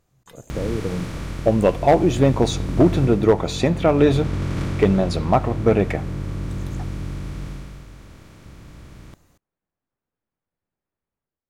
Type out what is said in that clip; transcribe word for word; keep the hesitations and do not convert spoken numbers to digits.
Omdat al uw winkels boetende drokke Sintra lezen, kan men ze makkelijk bereiken.